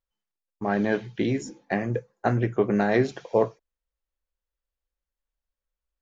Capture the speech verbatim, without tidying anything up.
minorities, and unrecognized or